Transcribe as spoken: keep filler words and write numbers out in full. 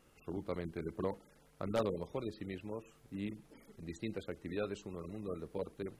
absolutamente de pro, han dado lo mejor de sí mismos y en distintas actividades, uno en el mundo del deporte,